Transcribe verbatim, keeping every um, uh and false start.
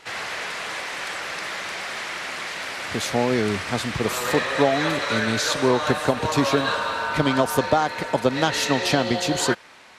Chris Hoy, who hasn't put a foot wrong in this World Cup competition, coming off the back of the national championships.